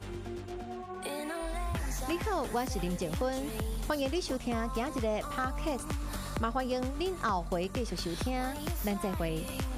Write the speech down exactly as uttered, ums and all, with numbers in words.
你好，我是林建芬，欢迎你收听今日的 Podcast， 麻烦迎您后回继续收听，咱再会。